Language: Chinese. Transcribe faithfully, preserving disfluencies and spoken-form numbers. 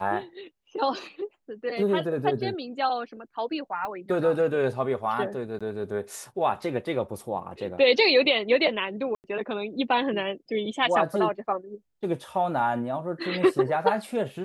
哎，笑死，对，对他他对对对对。真名叫什么曹碧华，我应该对对对对，曹碧华，是，对对对对对，哇，这个这个不错啊，这个。对，这个有点有点难度，我觉得可能一般很难，就一下哇，这想不到这方面。这个超难。你要说知名企业家，他确实